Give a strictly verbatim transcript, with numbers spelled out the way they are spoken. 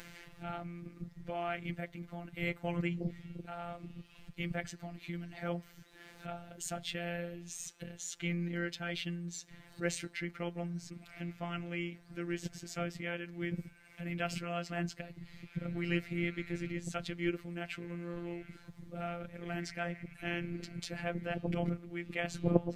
um, by impacting upon air quality, um, impacts upon human health, uh, such as uh, skin irritations, respiratory problems, and finally the risks associated with an industrialised landscape. Uh, we live here because it is such a beautiful natural and rural uh, landscape, and to have that dotted with gas wells